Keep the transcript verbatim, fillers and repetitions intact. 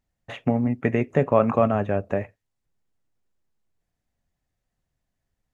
Movie पे देखते हैं कौन कौन आ जाता है।